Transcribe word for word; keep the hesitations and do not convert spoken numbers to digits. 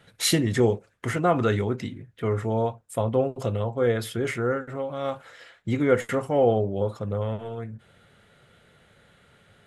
心里就不是那么的有底。就是说，房东可能会随时说啊，一个月之后我可能